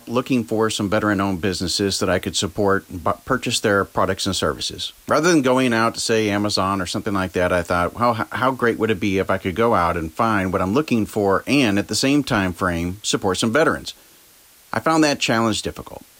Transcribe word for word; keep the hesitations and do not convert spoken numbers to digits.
looking for some veteran-owned businesses that I could support and b- purchase their products and services. Rather than going out to, say, Amazon or something like that, I thought, how how great would it be if I could go out and find what I'm looking for and, at the same time frame, support some veterans? I found that challenge difficult.